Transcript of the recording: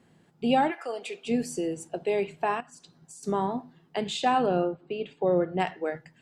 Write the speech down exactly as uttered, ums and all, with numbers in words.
The article introduces a very fast, small, and shallow feed-forward network